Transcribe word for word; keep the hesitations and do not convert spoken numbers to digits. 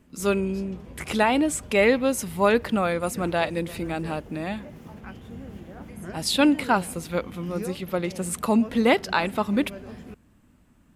So 'n kleines gelbes Wollknäuel, was man da in den Fingern hat, ne? Das ist schon krass, dass we wenn man sich überlegt, das ist komplett einfach mit